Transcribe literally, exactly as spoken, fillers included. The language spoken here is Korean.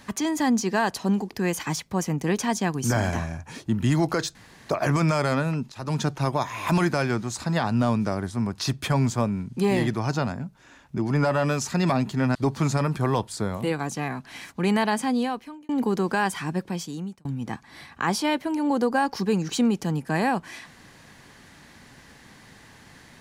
갖은 산지가 전 국토의 사십 퍼센트를 차지하고 있습니다. 네. 이 미국같이 넓은 나라는 자동차 타고 아무리 달려도 산이 안 나온다. 그래서 뭐 지평선 예. 얘기도 하잖아요. 근데 우리나라는 산이 많기는 높은 산은 별로 없어요. 네, 맞아요. 우리나라 산이요. 평균 고도가 사백팔십이 미터입니다. 아시아의 평균 고도가 구백육십 미터니까요.